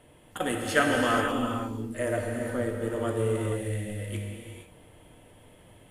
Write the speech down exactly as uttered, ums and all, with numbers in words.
Vabbè, diciamo, ma era comunque bene o male